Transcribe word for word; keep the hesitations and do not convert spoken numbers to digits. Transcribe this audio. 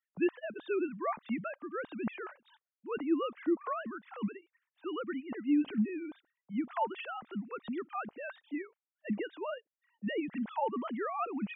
This episode is brought to you by Progressive Insurance. Whether you love true crime or comedy, celebrity interviews or news, you call the shots on what's in your podcast queue. And guess what? Now you can call them on your auto insurance.